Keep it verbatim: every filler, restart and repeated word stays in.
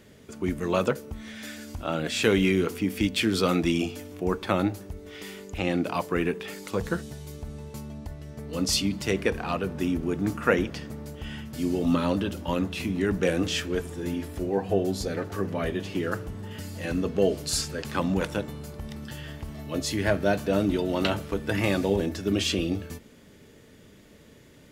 with Weaver Leather. Uh, to show you a few features on the four ton hand operated clicker. Once you take it out of the wooden crate, you will mount it onto your bench with the four holes that are provided here and the bolts that come with it. Once you have that done, you'll want to put the handle into the machine.